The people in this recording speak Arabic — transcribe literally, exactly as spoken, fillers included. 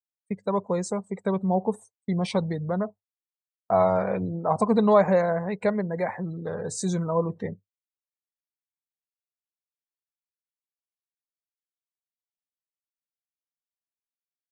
في كتابة كويسة، في كتابة موقف، في مشهد بيتبنى. آآ ال أعتقد إن هو هي هيكمّل نجاح ال السيزون الأول والتاني.